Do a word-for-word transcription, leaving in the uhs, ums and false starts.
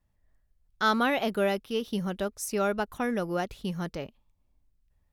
আমাৰ এগৰাকীয়ে সিহঁতক চিঞৰ বাখৰ লগোৱাত সিহঁতে